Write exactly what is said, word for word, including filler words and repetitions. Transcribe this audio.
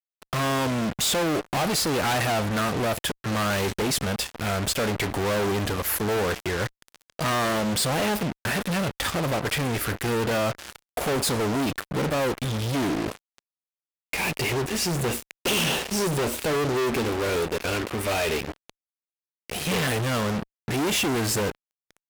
Um, so obviously I have not left my basement. I'm starting to grow into the floor here. Um, so I haven't, I haven't had a ton of opportunity for good, uh, quotes of the week. What about you? God damn it, this is the, this is the third week in a row that I'm providing. Yeah, I know, and the issue is that